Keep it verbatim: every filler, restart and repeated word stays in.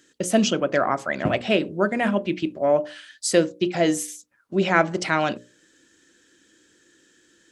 essentially what they're offering. They're like, hey, we're going to help you people. So because we have the talent